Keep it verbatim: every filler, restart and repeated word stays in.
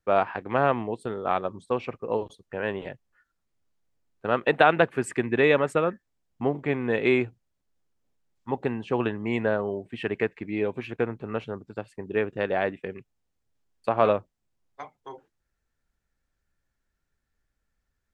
فحجمها وصل على مستوى الشرق الاوسط كمان يعني. تمام. انت عندك في اسكندريه مثلا ممكن ايه، ممكن شغل المينا، وفي شركات كبيره وفي شركات انترناشونال بتفتح في اسكندريه بتهيألي عادي، فاهمني؟ صح ولا لا؟ صح طبعا.